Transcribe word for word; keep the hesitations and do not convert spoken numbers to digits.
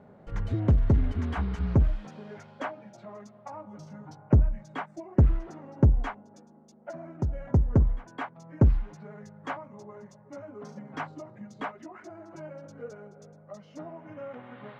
Melody stuck inside your head. I show it everywhere.